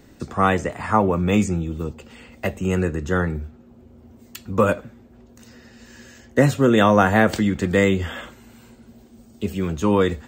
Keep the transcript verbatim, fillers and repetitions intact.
surprised at how amazing you look at the end of the journey. But that's really all I have for you today. If you enjoyed,